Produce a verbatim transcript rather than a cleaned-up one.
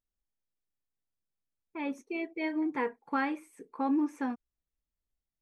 É isso que eu ia perguntar. Quais, como são?